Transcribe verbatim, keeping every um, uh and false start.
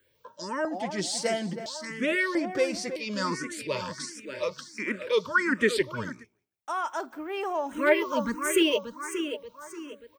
armed to just send very basic emails at Slacks. Uh, agree or disagree? Uh, agree wholeheartedly, but see it, but see it, but see it.